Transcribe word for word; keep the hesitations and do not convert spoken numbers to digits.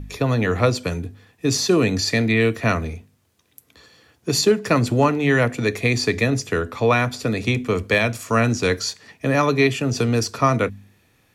killing her husband, is suing San Diego County. The suit comes one year after the case against her collapsed in a heap of bad forensics and allegations of misconduct.